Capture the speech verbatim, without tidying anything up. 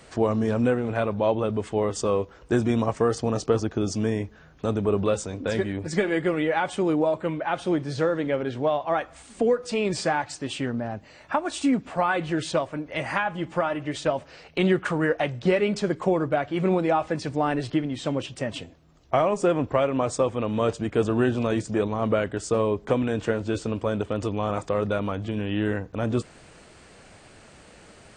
for me. I've never even had a bobblehead before, so this being my first one, especially because it's me, nothing but a blessing. Thank it's you. It's going to be a good one. You're absolutely welcome, absolutely deserving of it as well. All right, fourteen sacks this year, man. How much do you pride yourself, and, and have you prided yourself in your career at getting to the quarterback, even when the offensive line is giving you so much attention? I honestly haven't prided myself in it much because originally I used to be a linebacker, so coming in transition and playing defensive line, I started that my junior year, and I just